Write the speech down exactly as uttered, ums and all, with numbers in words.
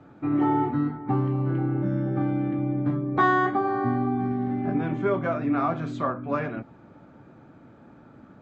And then Phil got, you know, I just started playing it.